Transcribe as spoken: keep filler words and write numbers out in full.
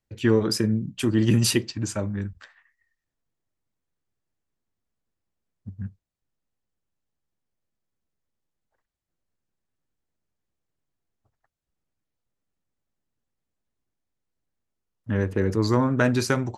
Ki o senin çok ilgini çekeceğini sanmıyorum. Hı hı. Evet evet, o zaman bence sen bu